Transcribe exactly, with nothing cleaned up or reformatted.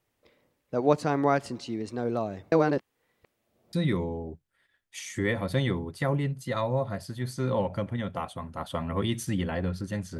That what I'm writing to you is no lie. 是有学，好像有教练教哦，还是就是哦跟朋友打爽打爽，然后一直以来都是这样子